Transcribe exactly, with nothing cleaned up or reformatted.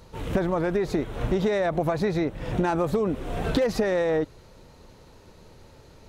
θεσμοθετήσει, είχε αποφασίσει να δοθούν και σε